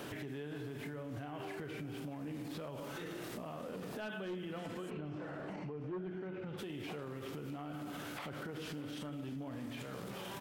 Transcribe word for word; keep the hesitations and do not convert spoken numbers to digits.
It is at your own house Christmas morning. So uh, that way you don't put, you know, we'll do the Christmas Eve service, but not a Christmas Sunday morning service.